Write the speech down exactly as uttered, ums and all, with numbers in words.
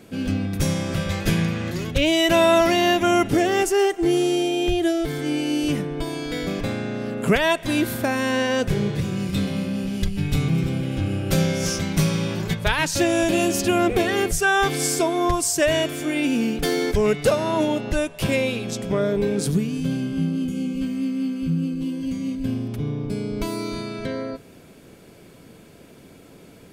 In our ever-present need of Thee, grant we fathom peace. Fashion instruments of soul set free, for don't the caged ones weep.